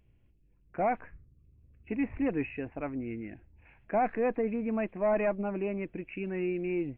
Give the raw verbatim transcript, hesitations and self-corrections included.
Как? Через следующее сравнение. Как этой видимой твари обновление причиной имеет